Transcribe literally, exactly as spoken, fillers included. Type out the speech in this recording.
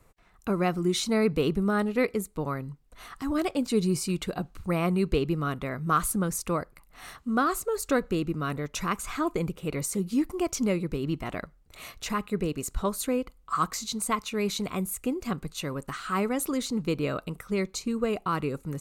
A revolutionary baby monitor is born. I want to introduce you to a brand new baby monitor, Masimo Stork. Masimo Stork Baby Monitor tracks health indicators so you can get to know your baby better. Track your baby's pulse rate, oxygen saturation, and skin temperature with the high-resolution video and clear two-way audio from the